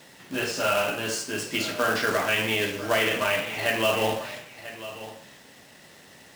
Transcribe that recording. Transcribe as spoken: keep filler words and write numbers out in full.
This uh, this this piece of furniture behind me is right at my head level.